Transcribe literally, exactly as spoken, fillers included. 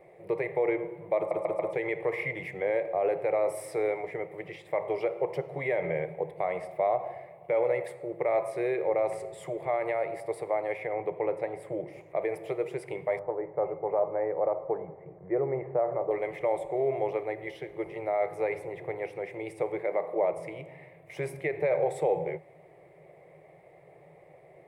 Do tej pory bardzo, bardzo, bardzo mnie prosiliśmy, ale teraz musimy powiedzieć twardo, że oczekujemy od państwa pełnej współpracy oraz słuchania i stosowania się do poleceń służb, a więc przede wszystkim Państwowej Straży Pożarnej oraz Policji. W wielu miejscach na Dolnym Śląsku może w najbliższych godzinach zaistnieć konieczność miejscowych ewakuacji. Wszystkie te osoby,